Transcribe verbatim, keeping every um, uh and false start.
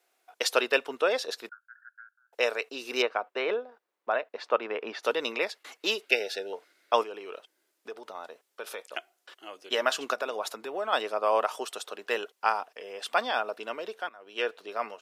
Storytel punto es, escrito R Y T L, ¿vale? Story de historia en inglés. ¿Y qué es, Edu? Audiolibros. De puta madre. Perfecto. Ah, y además un catálogo bastante bueno. Ha llegado ahora justo Storytel a eh, España, a Latinoamérica. Han abierto, digamos,